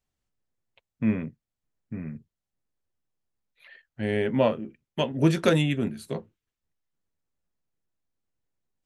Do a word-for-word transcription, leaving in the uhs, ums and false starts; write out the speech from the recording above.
うん。うん。えー、まあ、まあ、ご実家にいるんですか？